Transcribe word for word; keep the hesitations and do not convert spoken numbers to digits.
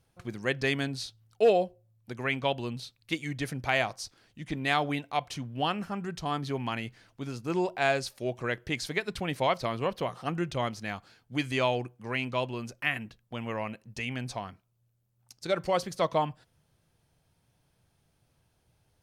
with Red Demons or the Green Goblins get you different payouts. You can now win up to one hundred times your money with as little as four correct picks. Forget the twenty-five times. We're up to one hundred times now with the old Green Goblins and when we're on Demon Time. So go to prize picks dot com.